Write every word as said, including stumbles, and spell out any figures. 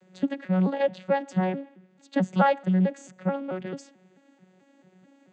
to the kernel edge runtime. It's just like the Linux kernel modules.